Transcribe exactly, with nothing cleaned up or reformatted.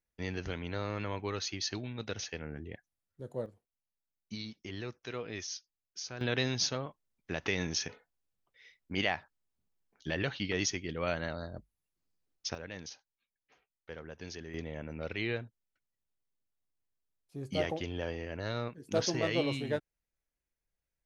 Tenía determinado, no me acuerdo si segundo o tercero en realidad. De acuerdo. Y el otro es San Lorenzo Platense. Mirá, la lógica dice que lo va a ganar San Lorenzo, pero Platense le viene ganando a River. Sí, ¿Y está, a quién le había ganado? Está No sé, tumbando a los ahí gigantes.